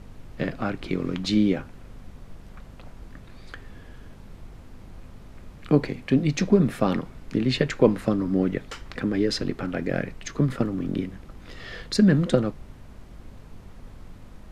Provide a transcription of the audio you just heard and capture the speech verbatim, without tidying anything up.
eh, archeologia. Okay, nichukue mfano. Nilishachukua mfano moja kama Yesu alipanda gari. Tuchukue mfano mwingine. Tuseme mtu ana